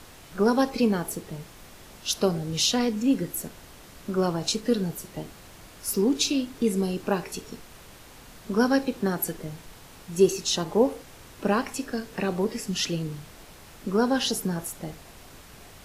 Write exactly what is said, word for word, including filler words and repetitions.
Глава тринадцатая. Что нам мешает двигаться? Глава четырнадцатая. Случаи из моей практики. Глава пятнадцатая. десять шагов. Практика работы с мышлением. Глава шестнадцатая.